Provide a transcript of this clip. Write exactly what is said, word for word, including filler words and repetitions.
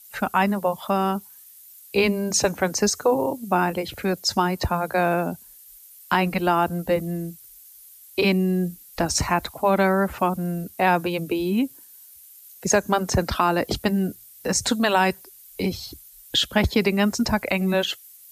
für eine Woche in San Francisco, weil ich für zwei Tage eingeladen bin in das Headquarter von Airbnb. Wie sagt man, Zentrale? Ich bin, es tut mir leid, ich spreche den ganzen Tag Englisch,